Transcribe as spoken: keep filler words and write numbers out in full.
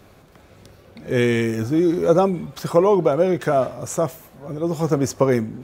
זה אדם, פסיכולוג באמריקה, אסף, אני לא זוכר את המספרים.